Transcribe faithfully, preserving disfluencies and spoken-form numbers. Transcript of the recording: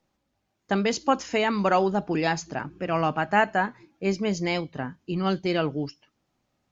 També es pot fer amb brou de pollastre, però la patata és més neutra i no altera el gust.